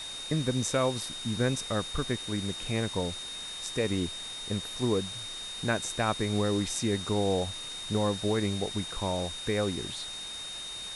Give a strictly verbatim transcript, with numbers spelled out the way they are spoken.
In themselves, events are perfectly mechanical, steady, and fluid, not stopping where we see a goal, nor avoiding what we call failures.